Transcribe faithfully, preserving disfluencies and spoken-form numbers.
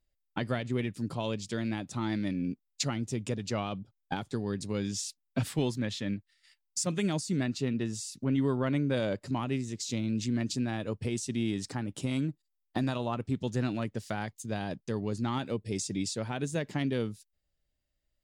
I graduated from college during that time, and trying to get a job afterwards was a fool's mission. Something else you mentioned is when you were running the commodities exchange, you mentioned that opacity is kind of king, and that a lot of people didn't like the fact that there was not opacity. So how does that kind of